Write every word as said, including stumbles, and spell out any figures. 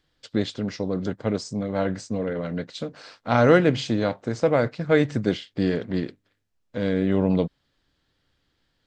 gerçekleştirmiş olabilir parasını, vergisini oraya vermek için. Eğer öyle bir şey yaptıysa belki Haiti'dir diye bir e, yorumda